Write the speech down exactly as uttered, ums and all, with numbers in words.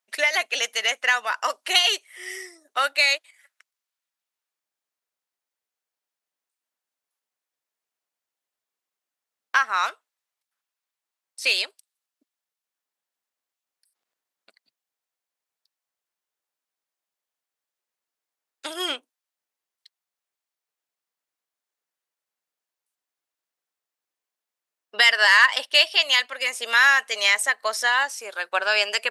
Tú eres la que le tenés trauma. Ok, ok. Ajá, sí. Ujú. ¿Verdad? Es que es genial porque encima tenía esa cosa, si recuerdo bien, de que